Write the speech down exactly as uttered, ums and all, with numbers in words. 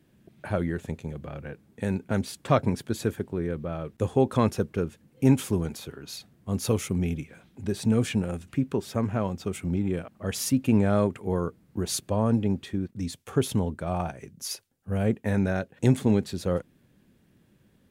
how you're thinking about it. And I'm talking specifically about the whole concept of influencers on social media. This notion of people somehow on social media are seeking out or responding to these personal guides, right? And that influences are